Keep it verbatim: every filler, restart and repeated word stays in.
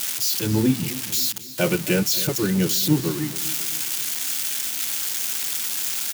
and leaves have a dense covering of silvery